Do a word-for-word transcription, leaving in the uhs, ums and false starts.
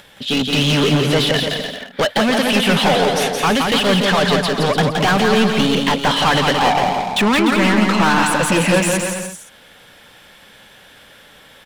Do, do you envision? Whatever the future holds, artificial intelligence will undoubtedly be at the heart of it all. Join Graham Class as he hosts